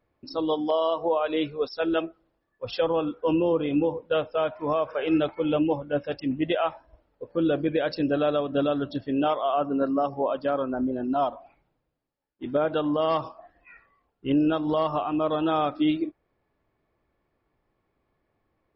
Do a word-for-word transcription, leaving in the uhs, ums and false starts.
صلى الله عليه وسلم وشر الأمور محدثاتها فإن كل محدثة بدعة وكل بدعة ضلالة ودلالة في النار أعاذنا الله وأجارنا من النار عباد الله إن الله أمرنا في